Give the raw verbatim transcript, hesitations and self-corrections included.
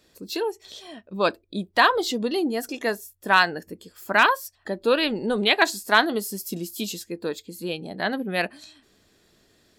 случилось. Вот. И там еще были несколько странных таких фраз, которые, ну, мне кажется, странными со стилистической точки зрения, да, например,